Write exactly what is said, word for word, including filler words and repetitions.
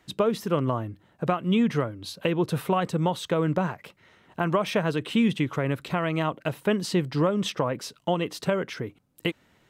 It's boasted online about new drones able to fly to Moscow and back. And Russia has accused Ukraine of carrying out offensive drone strikes on its territory.